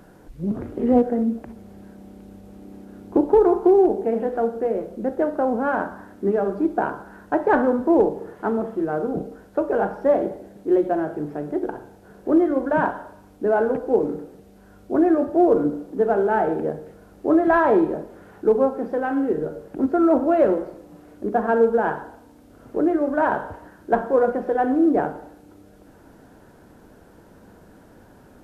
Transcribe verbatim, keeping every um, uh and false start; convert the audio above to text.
Irai pani. Kukuruku kay sa taupe, betel kauha, ni aujita, acha humpu, amosilaru, so que las seis, ilay tanatim sagdela. Uni lubla, de balupun, uni lupun, de balay, uni lay, los huevos que se la nuda, un son los huevos, en tajalubla, uni lubla, las cosas que se la niña.